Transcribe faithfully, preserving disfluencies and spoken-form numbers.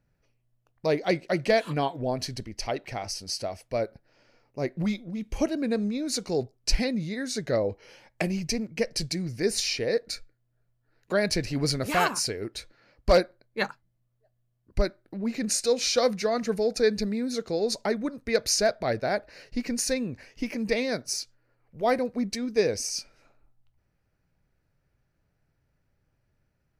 Like, I, I get not wanting to be typecast and stuff, but like we, we put him in a musical ten years ago and he didn't get to do this shit. Granted, he was in a yeah. fat suit, but yeah, but we can still shove John Travolta into musicals. I wouldn't be upset by that. He can sing, he can dance. Why don't we do this?